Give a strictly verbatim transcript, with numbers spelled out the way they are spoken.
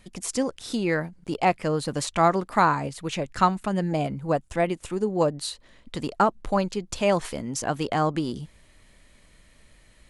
He could still hear the echoes of the startled cries which had come from the men who had threaded through the woods to the up-pointed tail fins of the L B.